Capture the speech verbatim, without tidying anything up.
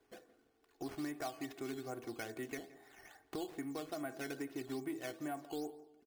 उसमें काफ़ी स्टोरेज भर चुका है, ठीक है। तो सिंपल सा मेथड है, देखिए जो भी ऐप में आपको